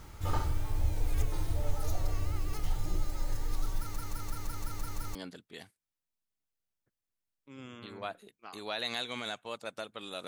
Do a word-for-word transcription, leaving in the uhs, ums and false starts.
Del pie. Mm, igual, no. igual en algo me la puedo tratar, pero la